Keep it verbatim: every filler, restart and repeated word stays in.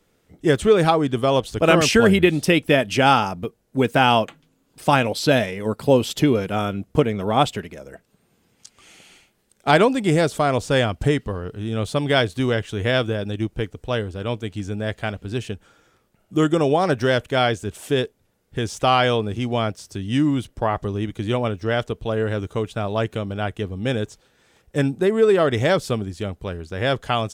Yeah, it's really how he develops the but current But I'm sure players. He didn't take that job without final say or close to it on putting the roster together. I don't think he has final say on paper. You know, some guys do actually have that, and they do pick the players. I don't think he's in that kind of position. They're going to want to draft guys that fit his style and that he wants to use properly, because you don't want to draft a player, have the coach not like him, and not give him minutes. And they really already have some of these young players. They have Colin